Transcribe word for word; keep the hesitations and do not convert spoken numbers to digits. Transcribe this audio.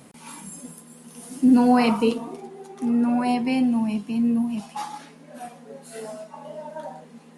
nueve, nueve, nueve, nueve.